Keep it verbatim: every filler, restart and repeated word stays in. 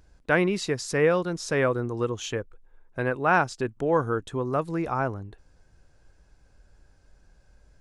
Dionysia sailed and sailed in the little ship, and at last it bore her to a lovely island.